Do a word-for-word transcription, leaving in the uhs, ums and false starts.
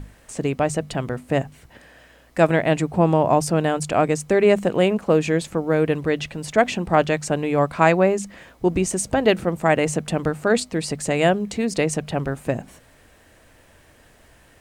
city by September fifth. Governor Andrew Cuomo also announced August thirtieth that lane closures for road and bridge construction projects on New York highways will be suspended from Friday, September first through six a.m., Tuesday, September fifth.